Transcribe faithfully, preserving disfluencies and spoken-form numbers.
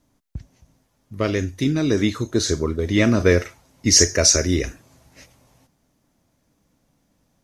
Valentina le dijo que se volverían a ver y se casarían.